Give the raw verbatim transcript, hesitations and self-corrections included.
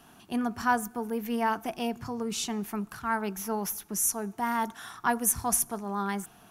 In La Paz, Bolivia, the air pollution from car exhaust was so bad, I was hospitalized.